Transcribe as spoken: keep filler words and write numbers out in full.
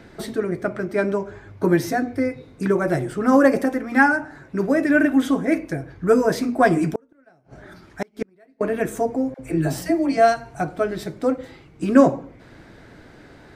Lo que están planteando comerciantes y locatarios. Una obra que está terminada no puede tener recursos extra luego de cinco años. Y por otro lado, hay que mirar y poner el foco en la seguridad actual del sector y no